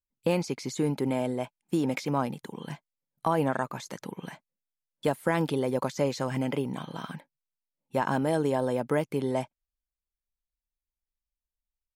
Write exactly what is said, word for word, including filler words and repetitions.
ensiksi syntyneelle, viimeksi mainitulle, aina rakastetulle, ja Frankille, joka seisoo hänen rinnallaan, ja Amelialle ja Brettille,